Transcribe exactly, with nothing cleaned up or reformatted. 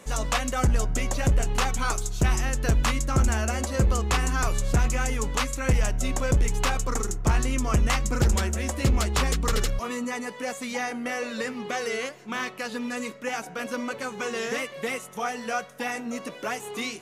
I'll bend our little bitch at the trap house. Ya este beat on a ranchable penthouse. Шагаю быстро, я типа big stepper. Пали мой neck, брр, мой wrist и мой check, брр. У меня нет пресса, я имею лимбели. Мы окажем на них пресс, бензом Макавелли. Весь твой лед фен, не ты прости.